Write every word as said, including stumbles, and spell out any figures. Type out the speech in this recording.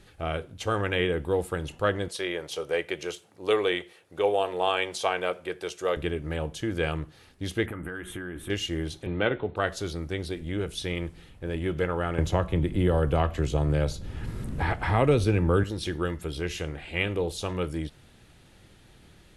uh, terminate a girlfriend's pregnancy, and so they could just literally go online, sign up, get this drug, get it mailed to them. These become very serious issues in medical practices and things that you have seen and that you've been around and talking to E R doctors on this. H- how does an emergency room physician handle some of these